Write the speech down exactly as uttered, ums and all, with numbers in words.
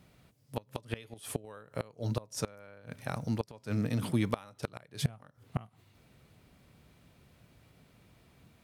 wat, wat regels voor uh, om, dat, uh, ja, om dat wat in, in goede banen te leiden, zeg maar. Ja. Ja.